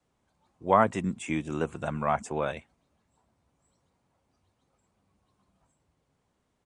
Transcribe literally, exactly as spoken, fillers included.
Why didn't you deliver them right away?